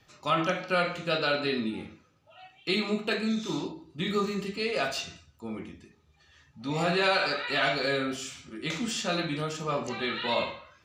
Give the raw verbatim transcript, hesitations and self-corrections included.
Contractor ঠিকাদারদের নিয়ে। এই মুখটা কিন্তু দীর্ঘদিন থেকেই আছে কমিটিতে। দু হাজার একুশ সালে বিধানসভা ভোটের পর